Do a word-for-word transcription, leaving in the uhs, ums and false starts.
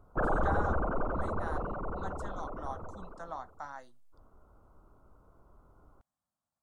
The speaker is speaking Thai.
ไม่งั้นมันจะหลอกหลอนคุณตลอดไป